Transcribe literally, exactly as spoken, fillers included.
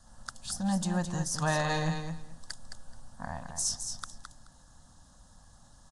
I'm just gonna do it this way. All right.